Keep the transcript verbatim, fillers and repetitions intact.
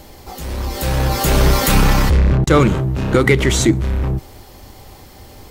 Tony, go get your soup.